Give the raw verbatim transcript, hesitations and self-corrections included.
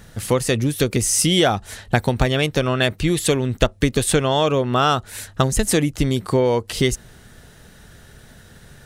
Forse è giusto che sia, l'accompagnamento non è più solo un tappeto sonoro, ma ha un senso ritmico che